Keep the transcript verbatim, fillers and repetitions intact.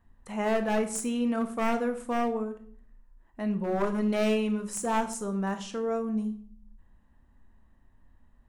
Had I seen no farther forward, and bore the name of Cecil Mascheroni,